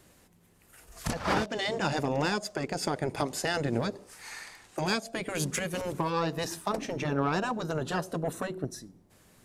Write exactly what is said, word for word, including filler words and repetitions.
At the open end I have a loudspeaker so I can pump sound into it. The loudspeaker is driven by this function generator with an adjustable frequency.